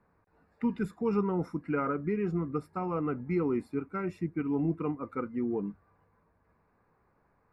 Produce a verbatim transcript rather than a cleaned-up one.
Тут из кожаного футляра бережно достала она белый, сверкающий перламутром аккордеон.